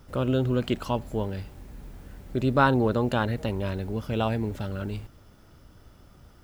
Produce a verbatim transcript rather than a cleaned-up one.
ก็เรื่องธุรกิจครอบครัวไงคือที่บ้านงูต้องการให้แต่งงานเนี่ยกูก็เคยเล่าให้มึงฟังแล้วนี่